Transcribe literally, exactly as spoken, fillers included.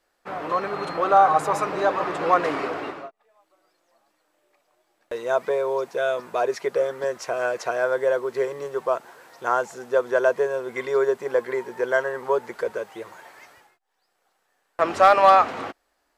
उन्होंने भी कुछ बोला, आश्वासन दिया, पर कुछ हुआ नहीं है। यहाँ पे वो बारिश के टाइम में छा, छाया वगैरह कुछ है ही नहीं, जो लाश जब जलाते हैं तो गीली हो जाती है लकड़ी, तो जलाने में बहुत दिक्कत आती है हमारे। शमशान वहाँ